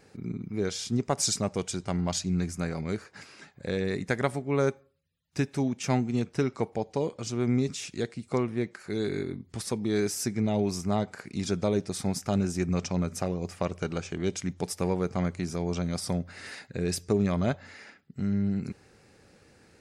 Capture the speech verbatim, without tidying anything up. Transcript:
wiesz, nie patrzysz na to, czy tam masz innych znajomych. I ta gra w ogóle tytuł ciągnie tylko po to, żeby mieć jakikolwiek po sobie sygnał, znak i że dalej to są Stany Zjednoczone, całe otwarte dla siebie, czyli podstawowe tam jakieś założenia są spełnione.